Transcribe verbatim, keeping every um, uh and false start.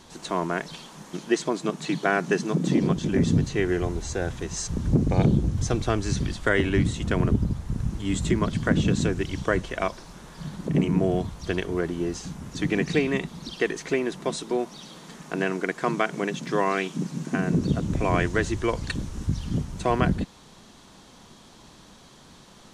the tarmac. This one's not too bad, there's not too much loose material on the surface, but sometimes if it's very loose you don't want to use too much pressure so that you break it up any more than it already is. So we're going to clean it, get it as clean as possible, and then I'm going to come back when it's dry and apply Resi-Block tarmac.